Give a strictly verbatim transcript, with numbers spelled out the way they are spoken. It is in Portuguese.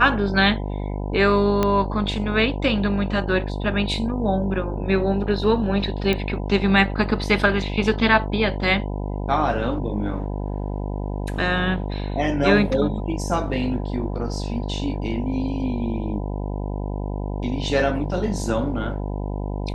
né? Eu continuei tendo muita dor, principalmente no ombro. Meu ombro zoou muito. Teve, que, teve uma época que eu precisei fazer fisioterapia até. Caramba, meu. É, é não, eu, então... eu fiquei sabendo que o CrossFit, ele, ele gera muita lesão, né?